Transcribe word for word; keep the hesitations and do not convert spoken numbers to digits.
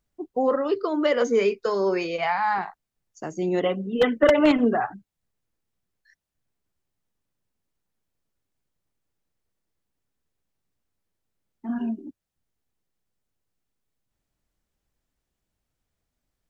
curro y con velocidad y todo, vea. Esa señora es bien tremenda. Ay,